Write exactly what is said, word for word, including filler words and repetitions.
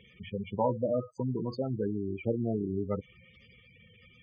مش مش هتقعد بقى في فندق مثلا زي شرم والغردقه.